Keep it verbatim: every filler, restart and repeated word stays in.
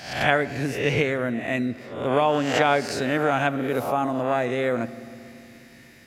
characters there and, and the rolling jokes and everyone having a bit of fun on the way there, and a